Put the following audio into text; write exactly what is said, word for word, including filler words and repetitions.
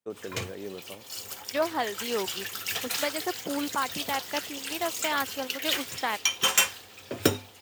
तो चलेगा, ये बताओ। जो हल्दी होगी उसमें जैसे पूल पार्टी टाइप का थीम नहीं रखते हैं आजकल, मुझे उस टाइप